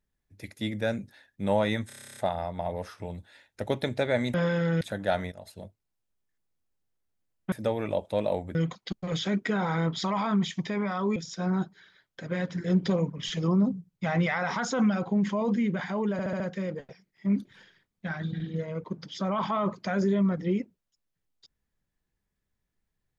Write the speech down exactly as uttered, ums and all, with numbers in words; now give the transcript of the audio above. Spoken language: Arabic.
التكتيك ده ان هو ينفع مع برشلونة. انت كنت متابع مين؟ آه، بتشجع مين اصلا في دوري الابطال او بت... كنت بشجع بصراحة، مش متابع أوي، بس أنا تابعت الإنتر وبرشلونة، يعني على حسب ما أكون فاضي بحاول أتابع. فاهم؟ يعني كنت بصراحة كنت عايز ريال مدريد.